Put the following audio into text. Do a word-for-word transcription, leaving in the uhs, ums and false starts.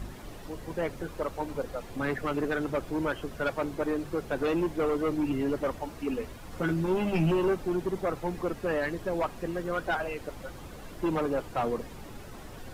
मोठमोठे actors perform करतात. महेश मांजरेकरांपासून अशोक सराफांपर्यंत सगळ्यांनीच जवळजवळ मी लिहिलेलं परफॉर्म केलंय. पण मी लिहिलेलं कोणीतरी परफॉर्म करतोय आणि त्या वाक्यांना जेव्हा टाळ्या येतात ते मला जास्त आवडतं.